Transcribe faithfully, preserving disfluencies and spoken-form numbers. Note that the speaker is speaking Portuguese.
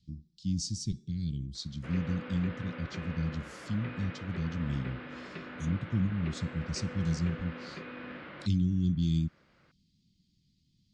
que se separam, se dividem entre atividade fim e atividade meio. É muito comum isso acontecer, por exemplo, em um ambiente